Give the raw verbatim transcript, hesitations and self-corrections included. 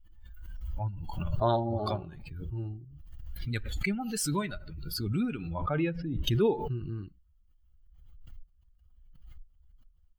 あんのかな、わかんないけど、うん、いやポケモンってすごいなって思った。すごいルールもわかりやすいけど、うんうん、